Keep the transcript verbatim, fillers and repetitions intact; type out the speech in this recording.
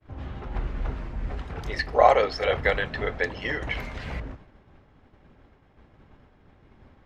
These grottos that I've gone into have been huge.